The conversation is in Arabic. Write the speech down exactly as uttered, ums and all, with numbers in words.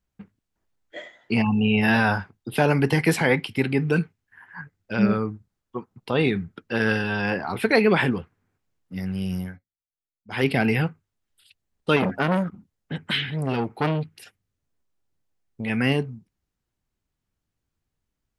يعني آه، فعلا بتعكس حاجات كتير جدا. مم. آه، طيب، آه، على فكرة إجابة حلوة يعني، بحيك عليها. طيب أنا لو كنت جماد